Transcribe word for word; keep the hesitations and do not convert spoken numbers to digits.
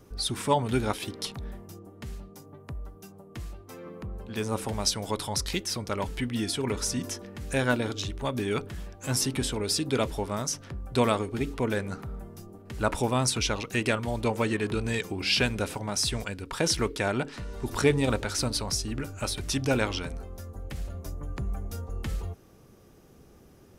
sous forme de graphique. Les informations retranscrites sont alors publiées sur leur site r l r j point b e ainsi que sur le site de la province dans la rubrique pollen. La province se charge également d'envoyer les données aux chaînes d'information et de presse locales pour prévenir les personnes sensibles à ce type d'allergène.